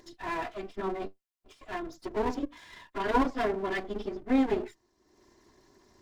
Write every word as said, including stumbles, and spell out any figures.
uh, economic um, stability. But also what I think is really